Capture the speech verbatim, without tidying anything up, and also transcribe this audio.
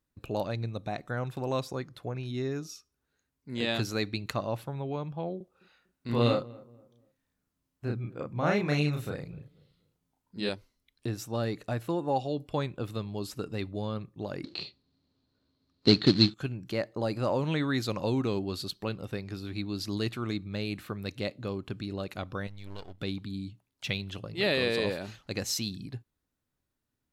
plotting in the background for the last like twenty years. Yeah, because they've been cut off from the wormhole. Mm-hmm. But the my main thing, yeah, is like I thought the whole point of them was that they weren't like they could they couldn't get like the only reason Odo was a Splinter thing because he was literally made from the get go to be like a brand new little baby changeling. Yeah, that goes yeah, off, yeah, like a seed.